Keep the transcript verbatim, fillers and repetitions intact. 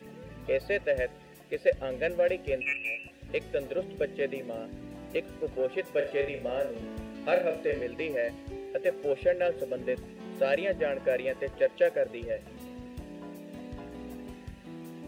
ਇਸੇ ਤਹਿਤ ਕਿਸੇ ਆਂਗਨਵਾੜੀ ਕੇਂਦਰ ਤੋਂ ਇੱਕ ਤੰਦਰੁਸਤ ਬੱਚੇ ਦੀ ਮਾਂ ਇੱਕ ਕੁਪੋਸ਼ਿਤ ਬੱਚੇ ਦੀ ਮਾਂ ਨੂੰ ਹਰ ਹਫ਼ਤੇ ਮਿਲਦੀ ਹੈ ਅਤੇ ਪੋਸ਼ਣ ਨਾਲ ਸੰਬੰਧਿਤ ਸਾਰੀਆਂ ਜਾਣਕਾਰੀਆਂ ਤੇ ਚਰਚਾ ਕਰਦੀ ਹੈ।